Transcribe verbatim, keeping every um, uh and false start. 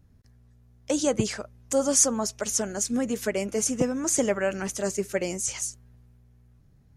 Ella dijo: "Todos somos personas muy diferentes y debemos celebrar nuestras diferencias".